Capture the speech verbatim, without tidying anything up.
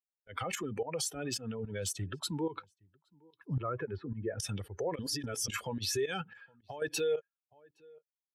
Cultural Border Studies an der Universität Luxemburg und Leiter des UniGR Center for Border Studies. Ich freue mich sehr, heute